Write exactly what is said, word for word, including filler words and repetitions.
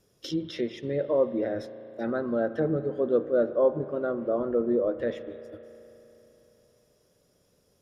کی چشمه آبی است و من مرتب نوک خود را پر از آب می‌کنم و آن را روی آتش می‌ریزم.